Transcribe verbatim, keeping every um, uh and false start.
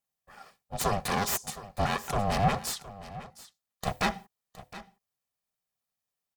Unser Gast, Martha Nimitz.